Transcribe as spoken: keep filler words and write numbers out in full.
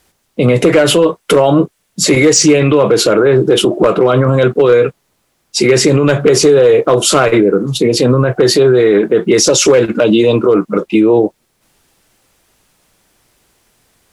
En este caso, Trump sigue siendo, a pesar de, de sus cuatro años en el poder, sigue siendo una especie de outsider, ¿no? Sigue siendo una especie de, de pieza suelta allí dentro del partido